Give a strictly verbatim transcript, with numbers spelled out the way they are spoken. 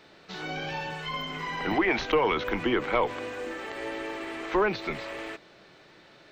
And we installers can be of help. For instance,